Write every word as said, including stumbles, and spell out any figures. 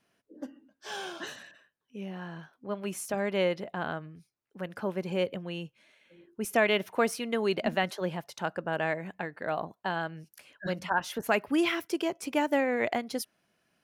Yeah. When we started, um, when COVID hit and we we started, of course, you knew we'd eventually have to talk about our our girl. Um, when Tosh was like, we have to get together and just